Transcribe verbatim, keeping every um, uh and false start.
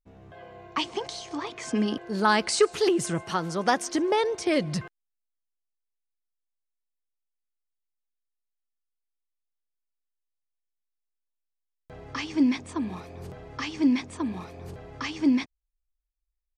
I think he likes me. Likes you? Please, Rapunzel, that's demented. I even met someone. I even met someone. I even met